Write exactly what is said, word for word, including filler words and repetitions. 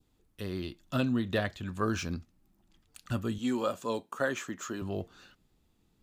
a unredacted version of a U F O crash retrieval